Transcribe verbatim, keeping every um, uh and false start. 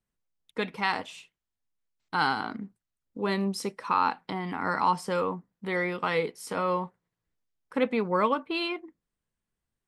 good catch. Um, Whimsicott and are also very light, so could it be Whirlipede?